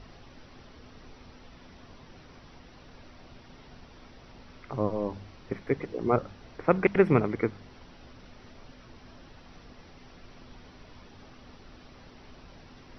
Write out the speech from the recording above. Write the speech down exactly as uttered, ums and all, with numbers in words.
اه تفتكر ما ساب جريزمان قبل كده؟